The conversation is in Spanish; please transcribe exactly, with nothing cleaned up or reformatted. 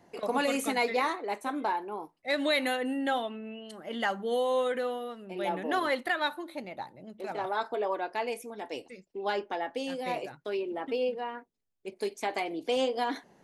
¿Cómo Cojo le por dicen conte- allá? La chamba, no. Eh, bueno, no, mm, el laboro, El bueno, no, laboro. el trabajo en general, en un El trabajo. trabajo, el laboro. Acá le decimos la pega. Sí, Tú vas para la la pega, pega. estoy en la pega, estoy chata de mi pega.